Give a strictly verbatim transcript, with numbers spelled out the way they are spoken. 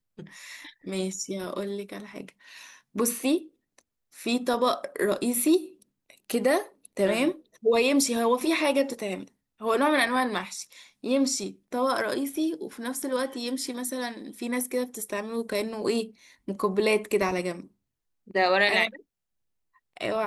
ماشي، هقول لك على حاجة. بصي، في طبق رئيسي كده، مم. تمام، هو يمشي، هو في حاجة بتتعمل، هو نوع من انواع المحشي. يمشي طبق رئيسي، وفي نفس الوقت يمشي مثلا في ناس كده بتستعمله كأنه ايه، مقبلات كده على جنب. ده ورق انا العنب.